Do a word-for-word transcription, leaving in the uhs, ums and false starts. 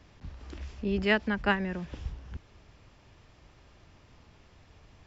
едят на камеру